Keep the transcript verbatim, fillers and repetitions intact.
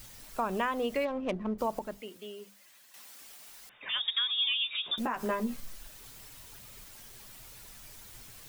ก่อนหน้านี้ก็ยังเห็นทำตัวปกติดีแบบนั้น